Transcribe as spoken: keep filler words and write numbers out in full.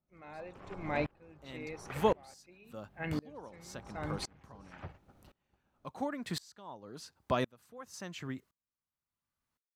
Married to Michael J. Vos, the plural second-person pronoun. According to scholars, by the fourth century